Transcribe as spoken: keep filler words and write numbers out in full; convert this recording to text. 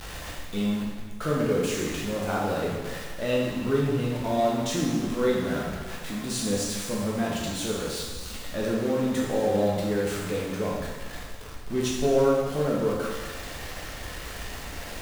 in Kermode Street, North Adelaide, and bring him on to the parade ground to be dismissed from Her Majesty's service as a warning to all volunteers for getting drunk, which bore Hornibrook